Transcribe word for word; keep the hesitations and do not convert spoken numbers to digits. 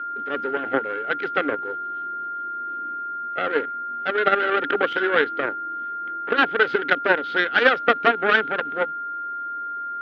Detrás de One Horde. Aquí está el loco. A ver, a ver, a ver, a ver cómo se dio esto. Crawford es el catorce. Allá está Ty Bryant por... por